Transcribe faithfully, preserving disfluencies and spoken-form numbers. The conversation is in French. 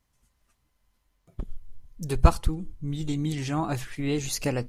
De partout, mille et mille gens affluaient jusqu'à la